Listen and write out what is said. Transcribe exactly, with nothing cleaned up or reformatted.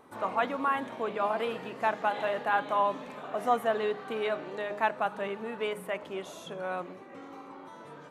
A hagyományt, hogy a régi Kárpátalja, tehát az azelőtti kárpátaljai művészek is